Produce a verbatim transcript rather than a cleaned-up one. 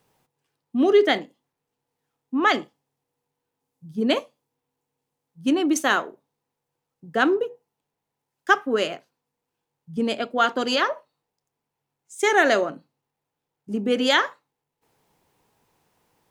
Muritani, Mali, Gine, Gine Bisawu, Gambi, Kapwer, Gine Equatorial, Sierra Leone, Liberia.